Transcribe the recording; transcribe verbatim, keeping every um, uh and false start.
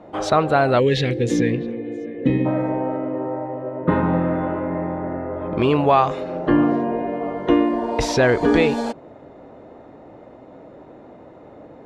Sometimes I wish I could sing. Meanwhile, it's Eric B.